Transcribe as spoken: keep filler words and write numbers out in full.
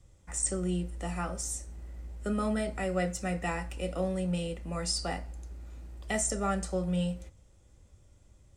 to leave the house. The moment I wiped my back, it only made more sweat. Esteban told me